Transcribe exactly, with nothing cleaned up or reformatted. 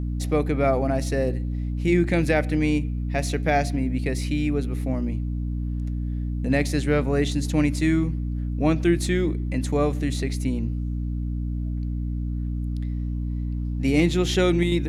spoke about when I said, "He who comes after me has surpassed me because he was before me." The next is Revelations twenty-two, one through two and twelve through sixteen. The angel showed me